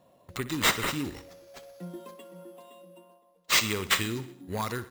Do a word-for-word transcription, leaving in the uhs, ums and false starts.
produce the fuel. C O two, water,